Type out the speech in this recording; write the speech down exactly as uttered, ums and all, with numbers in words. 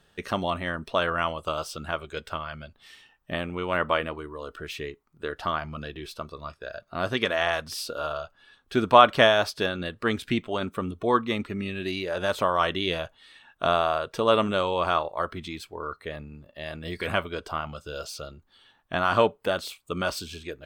they come on here and play around with us and have a good time. And, and we want everybody to know we really appreciate their time when they do something like that. And I think it adds uh, to the podcast, and it brings people in from the board game community. Uh, that's our idea, uh, to let them know how R P Gs work, and, and you can have a good time with this. And, and I hope that's the message is getting